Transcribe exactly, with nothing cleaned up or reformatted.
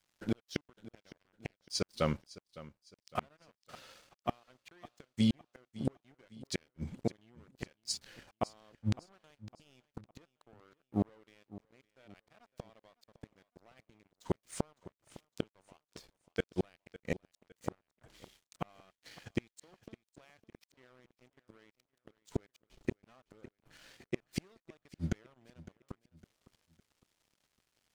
the super system system system. Uh, I'm curious if you what you did when you were kids. Uh, Boomer nineteen from Discord wrote in that I had a thought about something that's lacking in Twitch firmware. There's a lot that's lacking in Twitch firmware. Uh, the social slash sharing integration with Twitch is not good. It feels like it's bare minimum.